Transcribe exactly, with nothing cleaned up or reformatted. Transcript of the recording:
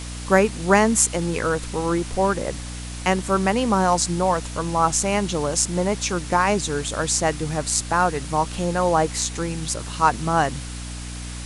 Great rents in the earth were reported, and for many miles north from Los Angeles, miniature geysers are said to have spouted volcano-like streams of hot mud.